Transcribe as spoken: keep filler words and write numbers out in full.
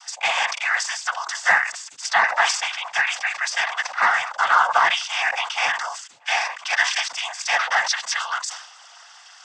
and irresistible desserts. Start by saving thirty-three percent with Prime on all body hair and candles. And get a fifteen step bunch of tulips.